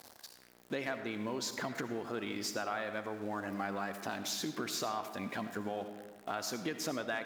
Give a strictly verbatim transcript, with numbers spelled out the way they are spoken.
They have the most comfortable hoodies that I have ever worn in my lifetime. Super soft and comfortable. Uh, so get some of that